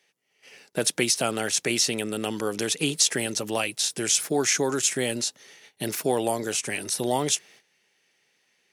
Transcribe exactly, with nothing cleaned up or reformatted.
That's based on our spacing and the number of, there's eight strands of lights. There's four shorter strands and four longer strands. The long